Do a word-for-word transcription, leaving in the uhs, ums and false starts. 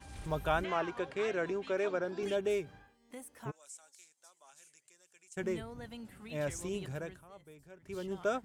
मकान मालिक खे रड़ियूं करे वरंदी न ॾे। हू असांखे हितां ॿाहिरि धिके न कढी छॾे ऐं असीं घर खां बेघर थी वञूं त?